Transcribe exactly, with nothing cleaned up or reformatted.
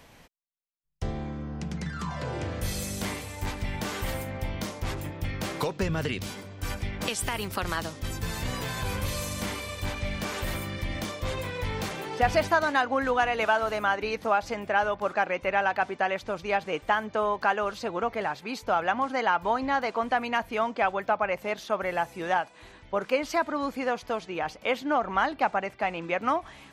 COPE Madrid. Estar informado. Si has estado en algún lugar elevado de Madrid o has entrado por carretera a la capital estos días de tanto calor, seguro que la has visto. Hablamos de la boina de contaminación que ha vuelto a aparecer sobre la ciudad. ¿Por qué se ha producido estos días? ¿Es normal que aparezca en invierno?